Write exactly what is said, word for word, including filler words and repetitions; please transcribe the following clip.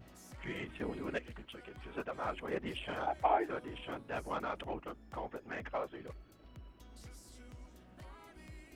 Puis c'est au niveau de l'agriculture qui est difficile de marge. Il y a des champs à paille, là, des champs d'avoine, entre autres, là, complètement écrasés. Là.